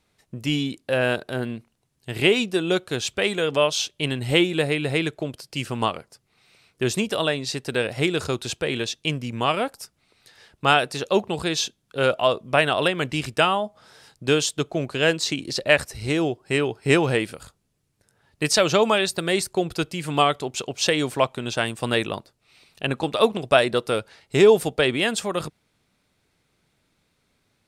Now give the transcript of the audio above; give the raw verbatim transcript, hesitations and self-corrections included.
die uh, een redelijke speler was in een hele, hele, hele competitieve markt. Dus niet alleen zitten er hele grote spelers in die markt, maar het is ook nog eens uh, al, bijna alleen maar digitaal. Dus de concurrentie is echt heel, heel, heel hevig. Dit zou zomaar eens de meest competitieve markt op, op S E O-vlak kunnen zijn van Nederland. En er komt ook nog bij dat er heel veel P B N's worden ge-